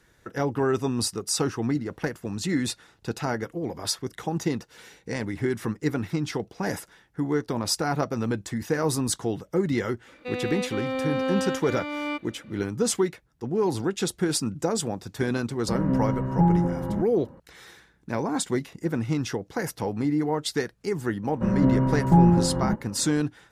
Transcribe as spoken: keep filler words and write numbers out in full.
algorithms that social media platforms use to target all of us with content. And we heard from Evan Henshaw-Plath, who worked on a startup in the mid two thousands called Odeo, which eventually turned into Twitter, which we learned this week the world's richest person does want to turn into his own private property after all. Now, last week, Evan Henshaw-Plath told MediaWatch that every modern media platform has sparked concern